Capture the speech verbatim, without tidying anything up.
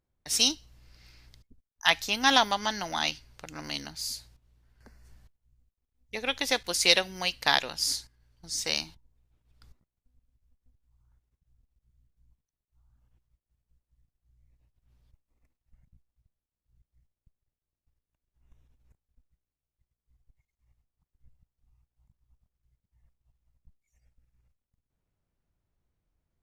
¿Sí? Aquí en Alabama no hay, por lo menos. Yo creo que se pusieron muy caros. No sé.